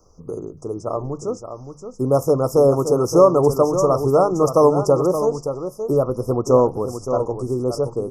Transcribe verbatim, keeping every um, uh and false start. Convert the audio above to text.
televisaban muchos, muchos y me hace me hace me mucha ilusión, me gusta mucho la ciudad, no he estado muchas veces, muchas veces y me apetece mucho pues estar con Quique Iglesias, que